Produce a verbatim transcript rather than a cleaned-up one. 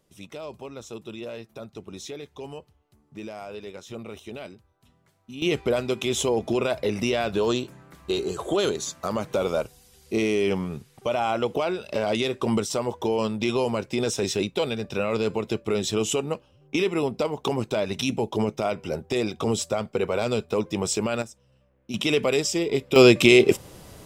identificado por las autoridades tanto policiales como de la delegación regional, y esperando que eso ocurra el día de hoy, eh, jueves, a más tardar. Eh, para lo cual, eh, ayer conversamos con Diego Martínez Aizaitón, el entrenador de Deportes Provincial Osorno, y le preguntamos cómo está el equipo, cómo está el plantel, cómo se estaban preparando estas últimas semanas, y qué le parece esto de que